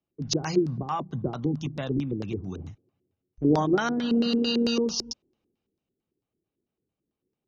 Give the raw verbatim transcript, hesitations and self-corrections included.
जाहिल बाप दादों की पैरवी में लगे हुए हैं।